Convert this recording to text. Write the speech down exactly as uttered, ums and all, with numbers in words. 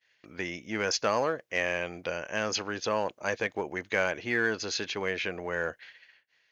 the U S dollar. And uh, as a result, I think what we've got here is a situation where